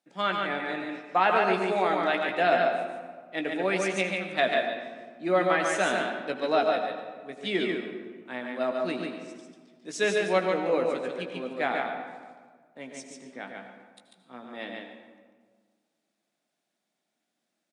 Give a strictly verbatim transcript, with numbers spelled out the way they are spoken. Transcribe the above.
upon him in bodily form like a dove, and a voice came from heaven, "You are my Son, the Beloved. With you I am well pleased." This is the word of the Lord for the people of God. Thanks be to God. Amen.